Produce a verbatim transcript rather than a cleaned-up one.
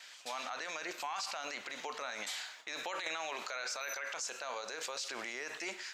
One. அதே மாதிரி ஃபாஸ்ட்டாக வந்து இப்படி போட்டுறாதீங்க. இது போட்டிங்கன்னா உங்களுக்கு கரெக்டாக செட் ஆகாது. ஃபர்ஸ்ட் இப்படி ஏற்றி